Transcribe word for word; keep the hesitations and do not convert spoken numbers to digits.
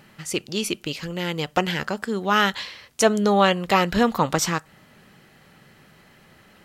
สิบ ยี่สิบ ปีข้างหน้าเนี่ยปัญหาก็คือว่าจำนวนการเพิ่มของประชากร